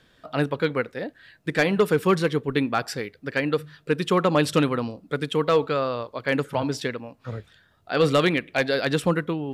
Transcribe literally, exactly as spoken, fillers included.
అనేది పక్కకు పెడితే the kind of efforts that you putting back side, the kind of ప్రతి చోట మైల్ స్టోన్ ఇవ్వడము, ప్రతి చోట ఒక కైండ్ ఆఫ్ ప్రామిస్ చేయడము, I was loving it. I just wanted to